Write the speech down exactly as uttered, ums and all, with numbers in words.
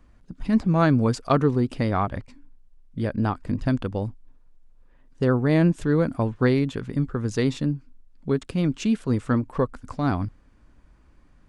The pantomime was utterly chaotic, yet not contemptible. There ran through it a rage of improvisation, which came chiefly from Crook the Clown.